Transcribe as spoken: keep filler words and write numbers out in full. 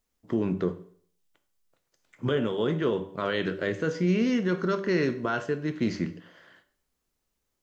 Punto. Bueno, voy yo. A ver, esta sí, yo creo que va a ser difícil.